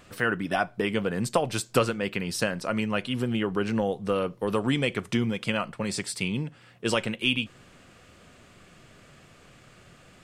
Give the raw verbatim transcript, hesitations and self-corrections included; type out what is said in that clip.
Fair to be that big of an install just doesn't make any sense. I mean, like, even the original, the or the remake of Doom that came out in twenty sixteen is like an eighty